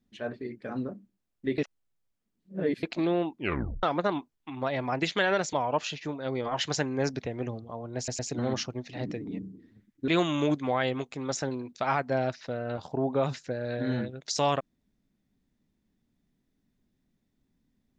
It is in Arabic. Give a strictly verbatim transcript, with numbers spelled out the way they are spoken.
مش عارف ايه الكلام ده ليه كده. فيك انه عامة ما, يعني ما عنديش مانع ان انا ما اعرفش فيهم قوي، ما اعرفش مثلا الناس بتعملهم او الناس الناس اللي هم مم. مشهورين في الحته دي يعني. ليهم مود معين، ممكن مثلا في قعده، في خروجه، في مم. في سهره